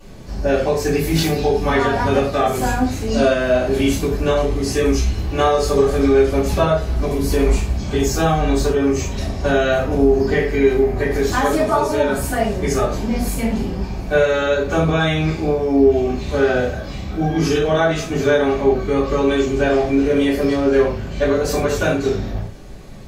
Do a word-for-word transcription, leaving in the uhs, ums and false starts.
Uh, pode ser difícil um pouco mais adaptarmos, uh, visto que não conhecemos nada sobre a família que vamos estar, não conhecemos quem são, não sabemos uh, o, o, que é que, o que é que as pessoas vão fazer. Receio, exato. Nesse sentido. Uh, também o, uh, os horários que nos deram, ou pelo menos me deram, a minha família deu, são bastante